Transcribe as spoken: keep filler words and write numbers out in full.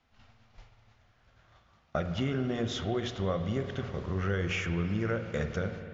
Отдельное свойство объектов окружающего мира – это